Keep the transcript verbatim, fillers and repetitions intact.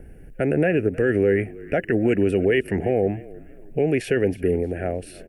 On the night of the burglary, Doctor Wood was away from home, only servants being in the house.